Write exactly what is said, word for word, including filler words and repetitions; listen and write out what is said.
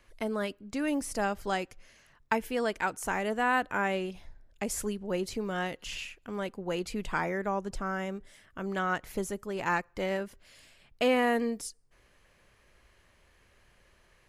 And like doing stuff like, I feel like outside of that, I I sleep way too much. I'm like way too tired all the time. I'm not physically active. And